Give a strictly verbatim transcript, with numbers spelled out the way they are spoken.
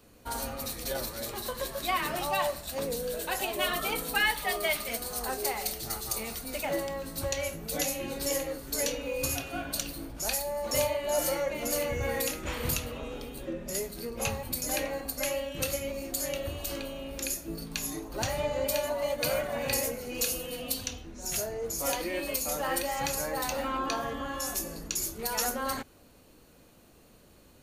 Yeah, we got. Okay, now this first and then this. Okay. If together. Live free, live free. Live free, live free. If you live free, live free. Live free. Say, say, say, say,